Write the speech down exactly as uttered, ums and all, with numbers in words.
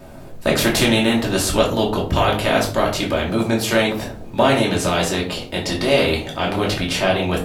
Thanks for tuning in to the Sweat Local podcast brought to you by Movement Strength. My name is Isaac, and today I'm going to be chatting with